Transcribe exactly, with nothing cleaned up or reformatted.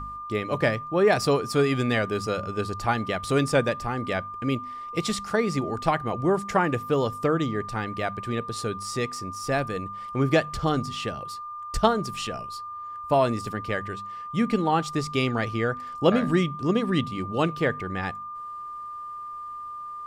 game. Okay, well, yeah, so so even there, there's a there's a time gap. So inside that time gap, I mean, it's just crazy what we're talking about. We're trying to fill a thirty-year time gap between episode six and seven, and we've got tons of shows, tons of shows following these different characters. You can launch this game right here. Let All me right. read. Let me read to you one character, Matt.